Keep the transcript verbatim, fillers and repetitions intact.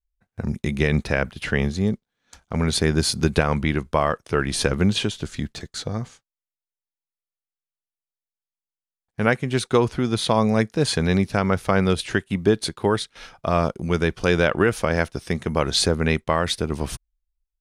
I'm again tab to transient. I'm going to say this is the downbeat of bar thirty-seven. It's just a few ticks off. And I can just go through the song like this. And anytime I find those tricky bits, of course, uh, where they play that riff, I have to think about a seven eight bar instead of a